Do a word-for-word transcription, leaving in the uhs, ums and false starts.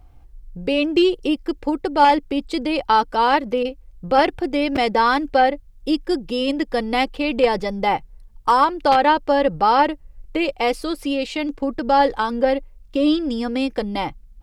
बेंडी इक football pitch दे आकार दे बर्फ दे मैदान पर इक गेंद कन्नै खेढेआ जंदा ऐ, आमतौरा पर बाह्‌र ते एसोसिएशन फुटबाल आंह्‌गर केईं नियमें कन्नै।